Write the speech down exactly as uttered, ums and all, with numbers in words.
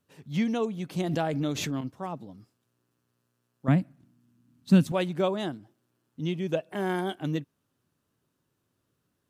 You know you can't diagnose your own problem, right? So that's why you go in and you do the uh, and the